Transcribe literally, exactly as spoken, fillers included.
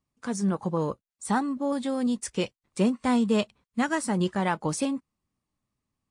数の小棒、三棒状につけ、全体で長さにからごセンチ